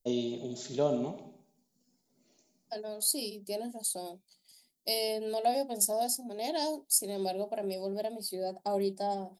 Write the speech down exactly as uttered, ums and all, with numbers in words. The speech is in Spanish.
Hay un filón, ¿no? Bueno, sí, tienes razón. Eh, no lo había pensado de esa manera, sin embargo, para mí volver a mi ciudad ahorita